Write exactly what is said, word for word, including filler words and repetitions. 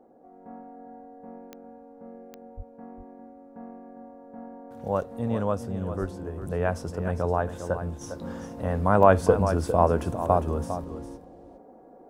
Well, at Indiana Wesleyan University, they asked us to make a life sentence, and my life sentence is father to the fatherless.